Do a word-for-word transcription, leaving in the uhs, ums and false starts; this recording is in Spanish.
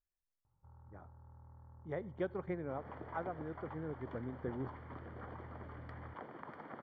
Ya. ¿Y, hay- y qué otro género? Háblame de otro género que también te guste.